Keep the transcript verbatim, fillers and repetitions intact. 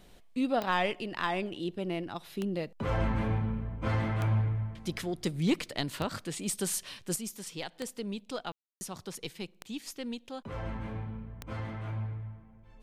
überall in allen Ebenen auch findet. Die Quote wirkt einfach, das ist das, das ist das härteste Mittel, aber es ist auch das effektivste Mittel.